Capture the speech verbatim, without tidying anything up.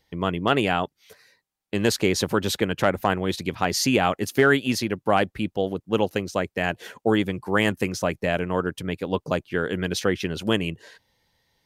money, money out. In this case, if we're just going to try to find ways to give high C out, it's very easy to bribe people with little things like that, or even grand things like that in order to make it look like your administration is winning.